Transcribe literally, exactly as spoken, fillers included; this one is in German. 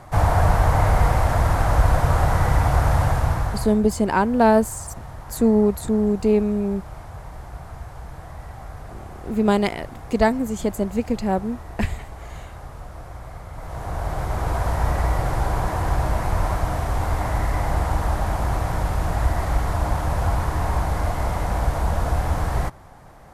so ein bisschen Anlass zu, zu dem, wie meine Gedanken sich jetzt entwickelt haben.